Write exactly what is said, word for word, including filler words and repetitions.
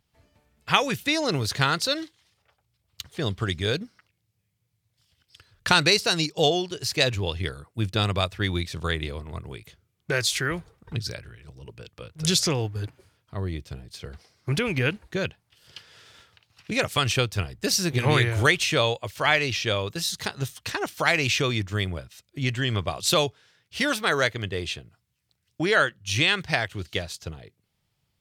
How are we feeling, Wisconsin? Feeling pretty good. Con, based on the old schedule here, we've done about three weeks of radio in one week. That's true. I'm exaggerating a little bit, but... Uh, Just a little bit. How are you tonight, sir? I'm doing good. Good. We got a fun show tonight. This is going to oh, be a yeah. great show, a Friday show. This is kind of the kind of Friday show you dream with, you dream about. So here's my recommendation. We are jam-packed with guests tonight.